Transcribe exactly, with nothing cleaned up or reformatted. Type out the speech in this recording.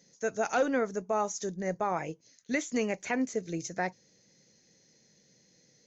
that the owner of the bar stood nearby, listening attentively to their